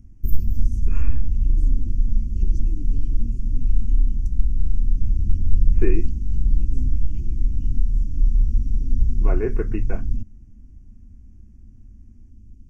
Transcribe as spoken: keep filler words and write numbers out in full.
Sí. Vale, Pepita.